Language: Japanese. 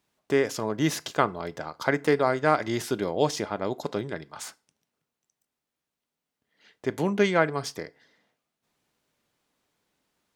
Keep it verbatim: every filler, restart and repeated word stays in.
で、そのリース期間の間、借りている間、リース料を支払うことになります。で、分類がありまして、